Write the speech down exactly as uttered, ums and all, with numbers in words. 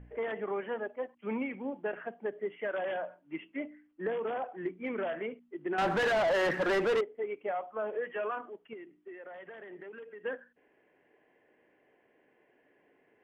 يا روجانك تنيبو درختنا الشرايا دشتي لورا الإمرالي دنابرا خريبري تيجي عطله إجلان وكي رايدار الدولة ده